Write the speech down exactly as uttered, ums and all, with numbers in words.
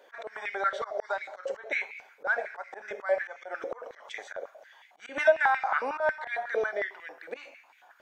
తొమ్మిది లక్షల ఒక్కోదానికి ఖర్చు పెట్టి దానికి పద్దెనిమిది పాయింట్ డెబ్బై రెండు కోట్లు ఖర్చు చేశారు. ఈ విధంగా అన్న క్యాంటీన్లు అనేటువంటివి